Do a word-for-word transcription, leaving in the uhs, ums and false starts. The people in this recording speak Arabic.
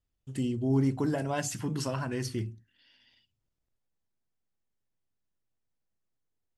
بوري، كل انواع السي فود بصراحه دايس فيه.